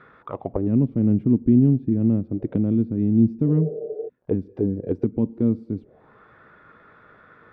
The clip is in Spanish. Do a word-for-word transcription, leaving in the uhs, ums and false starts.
acompañarnos, Financial Opinion. Sigan a Santi Canales ahí en Instagram. Este, este podcast es